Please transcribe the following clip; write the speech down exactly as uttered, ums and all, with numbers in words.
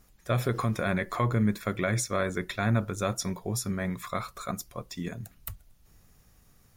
Dafür konnte eine Kogge mit vergleichsweise kleiner Besatzung große Mengen Fracht transportieren.